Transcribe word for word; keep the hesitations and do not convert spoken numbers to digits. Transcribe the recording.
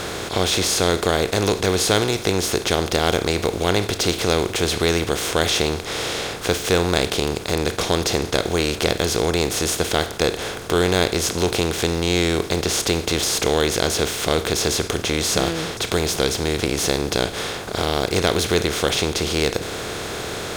Oh, she's so great. And look, there were so many things that jumped out at me, but one in particular which was really refreshing for filmmaking and the content that we get as audience is the fact that Bruna is looking for new and distinctive stories as her focus as a producer mm. to bring us those movies. And uh, uh, yeah, that was really refreshing to hear that.